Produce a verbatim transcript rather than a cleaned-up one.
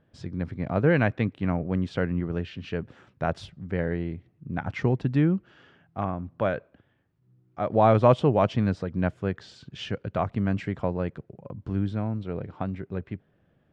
significant other. And I think, you know, when you start a new relationship, that's very natural to do. Um, but uh, while I was also watching this like Netflix sh- documentary called like Blue Zones or like hundred, like people